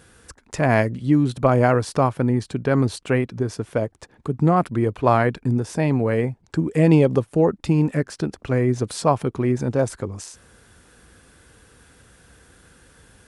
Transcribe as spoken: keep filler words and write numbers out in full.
tag used by Aristophanes to demonstrate this effect could not be applied in the same way to any of the fourteen extant plays of Sophocles and Aeschylus.